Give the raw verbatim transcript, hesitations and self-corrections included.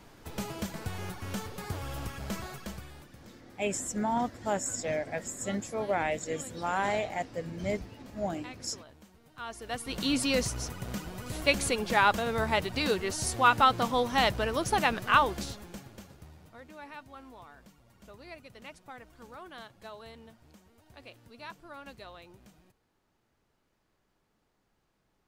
A small cluster of central rises lie at the midpoint. Excellent. Uh, so that's the easiest fixing job I've ever had to do. Just swap out the whole head, but it looks like I'm out. Or do I have one more? So we gotta get the next part of Corona going. Okay, we got Corona going.